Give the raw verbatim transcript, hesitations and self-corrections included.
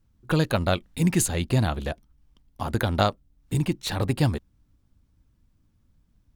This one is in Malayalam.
ളെ കണ്ടാൽ എനിക്ക് സഹിക്കാനാവില്ല. അത് കണ്ടാ എനിക്ക് ഛർദ്ദിക്കാൻ വരും.